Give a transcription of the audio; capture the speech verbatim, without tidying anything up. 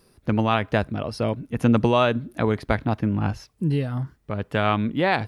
the melodic death metal. So it's in the blood. I would expect nothing less. Yeah. But um, yeah,